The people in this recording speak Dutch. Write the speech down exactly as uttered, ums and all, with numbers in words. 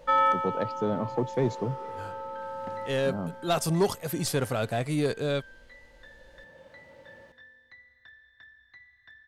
Het wordt echt uh, een groot feest, hoor. Uh, ja. Laten we nog even iets verder vooruit kijken. Je, uh...